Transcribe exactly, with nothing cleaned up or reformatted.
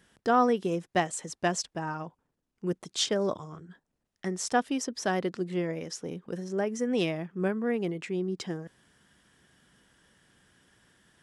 Dolly gave Bess his best bow, with the chill on, and Stuffy subsided luxuriously, with his legs in the air, murmuring in a dreamy tone.